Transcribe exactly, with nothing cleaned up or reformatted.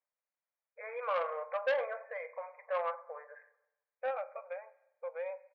E aí, mano, tô bem, eu sei como que estão as coisas. Ah, tô bem, tô bem.